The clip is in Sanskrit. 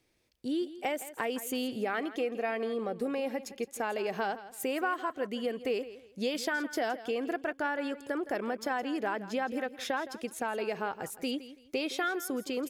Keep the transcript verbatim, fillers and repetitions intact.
ई.एस्.ऐ.सी. यानि केन्द्राणि मधुमेह चिकित्सालयः सेवाः प्रदीयन्ते येषां च केन्द्रप्रकारयुक्तं कर्मचारी राज्याभिरक्षा चिकित्सालयः अस्ति तेषां सूचीं